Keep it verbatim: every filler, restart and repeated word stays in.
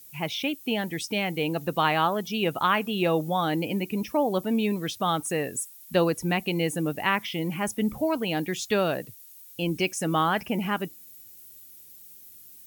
has shaped the understanding of the biology of I D O one in the control of immune responses, though its mechanism of action has been poorly understood. Indiximod can have a